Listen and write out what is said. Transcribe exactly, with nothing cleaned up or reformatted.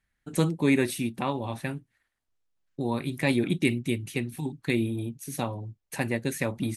正规的渠道，我好像我应该有一点点天赋，可以至少参加个小比